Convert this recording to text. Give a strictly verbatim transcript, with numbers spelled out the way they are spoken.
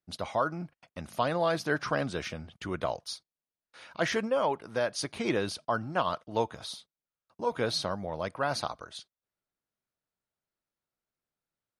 to harden and finalize their transition to adults. I should note that cicadas are not locusts. Locusts are more like grasshoppers.